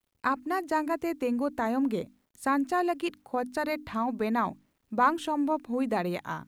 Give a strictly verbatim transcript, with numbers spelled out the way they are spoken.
ᱟᱯᱱᱟᱨ ᱡᱟᱸᱜᱟᱛᱮ ᱛᱮᱸᱜᱳ ᱛᱟᱭᱚᱢ ᱜᱮ ᱥᱟᱧᱪᱟᱣ ᱞᱟᱹᱜᱤᱫ ᱠᱷᱚᱨᱪᱟ ᱨᱮ ᱴᱷᱟᱣ ᱵᱮᱱᱟᱣ ᱵᱟᱝ ᱥᱚᱢᱵᱷᱚᱵ ᱦᱩᱭ ᱫᱟᱲᱮᱭᱟᱜᱼᱟ ᱾